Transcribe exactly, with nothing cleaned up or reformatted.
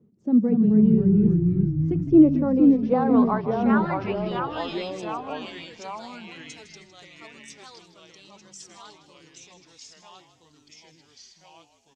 Some breaking news. Sixteen attorneys general are challenging the